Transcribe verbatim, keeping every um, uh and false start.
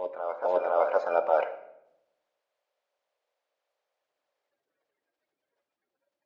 o trabajas, o trabajas a la par.